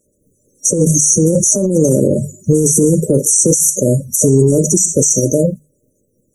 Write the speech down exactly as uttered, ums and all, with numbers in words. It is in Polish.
Czyli śmiercią Leje nie znikł wszystko, co mnogi posiadał?